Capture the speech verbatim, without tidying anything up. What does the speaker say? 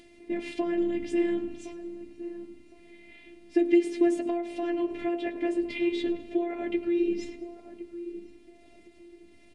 their final exams. So this was our final project presentation for our degrees.